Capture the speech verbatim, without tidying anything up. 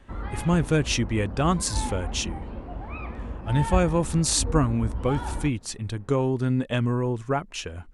if my virtue be a dancer's virtue, and if I have often sprung with both feet into gold and emerald rapture,